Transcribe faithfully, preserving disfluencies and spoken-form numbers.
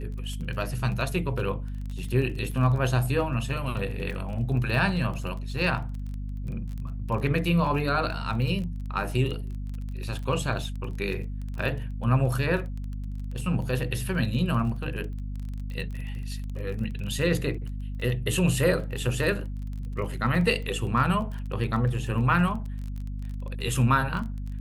pues me parece fantástico, pero si estoy, estoy en una conversación, no sé, un, un cumpleaños o lo que sea, ¿por qué me tengo que obligar a mí a decir esas cosas? Porque, a ver, una mujer es una mujer, es femenino, una mujer, es, es, es, no sé, es que es, es un ser, es un ser, lógicamente es humano, lógicamente es un ser humano, es humana,